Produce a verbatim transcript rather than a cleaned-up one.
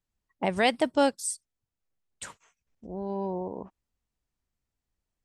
I've read the books tw-